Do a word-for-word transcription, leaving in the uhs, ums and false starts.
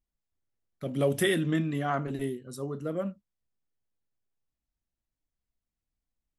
طب لو تقل مني اعمل ايه؟ ازود لبن؟